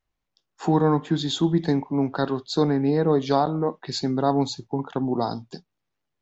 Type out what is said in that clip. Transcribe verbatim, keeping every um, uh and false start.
Furono chiusi subito in un carrozzone nero e giallo che sembrava un sepolcro ambulante.